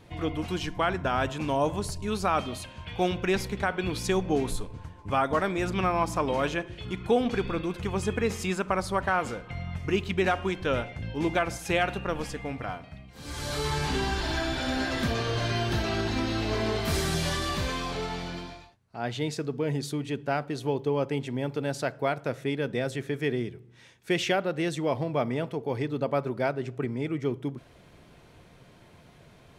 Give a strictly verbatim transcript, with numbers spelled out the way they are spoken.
Produtos de qualidade, novos e usados, com um preço que cabe no seu bolso. Vá agora mesmo na nossa loja e compre o produto que você precisa para a sua casa. Brick Ibirapuitã, o lugar certo para você comprar. A agência do Banrisul de Tapes voltou ao atendimento nesta quarta-feira, dez de fevereiro. Fechada desde o arrombamento ocorrido da madrugada de primeiro de outubro.